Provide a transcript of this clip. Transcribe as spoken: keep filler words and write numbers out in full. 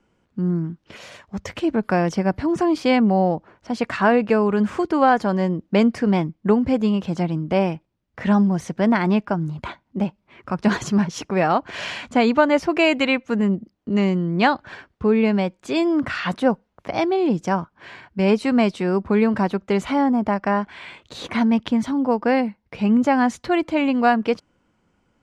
음, 어떻게 입을까요? 제가 평상시에 뭐 사실 가을 겨울은 후드와 저는 맨투맨 롱패딩이 계절인데 그런 모습은 아닐 겁니다. 네, 걱정하지 마시고요. 자, 이번에 소개해드릴 분은요, 볼륨의 찐 가족 패밀리죠. 매주 매주 볼륨 가족들 사연에다가 기가 막힌 선곡을 굉장한 스토리텔링과 함께